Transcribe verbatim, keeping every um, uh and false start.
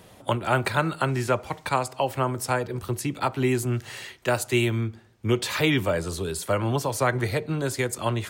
Und man kann an dieser Podcast-Aufnahmezeit im Prinzip ablesen, dass dem nur teilweise so ist. Weil man muss auch sagen, wir hätten es jetzt auch nicht